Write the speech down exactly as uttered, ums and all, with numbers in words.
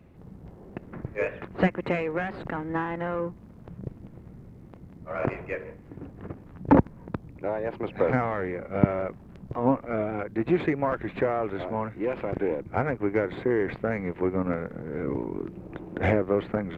Yes. Secretary Rusk on nine oh. All right, he's getting. Uh, yes, Mister President. How are you? Uh, uh, did you see Marcus Childs this uh, morning? Yes, I did. I think we got a serious thing if we're going to uh, have those things